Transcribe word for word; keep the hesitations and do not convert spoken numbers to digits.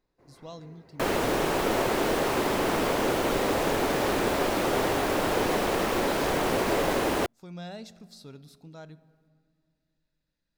Visual e multimédia. Foi uma ex-professora do secundário